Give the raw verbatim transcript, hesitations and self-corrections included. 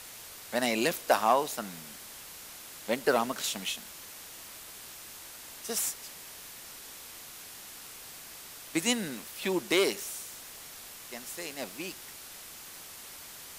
when I left the house and went to Ramakrishna Mission, just within few days, you can say in a week,